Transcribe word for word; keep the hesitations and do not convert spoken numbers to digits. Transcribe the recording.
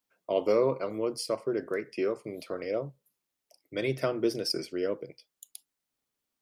Although Elmwood suffered a great deal from the tornado, many town businesses reopened.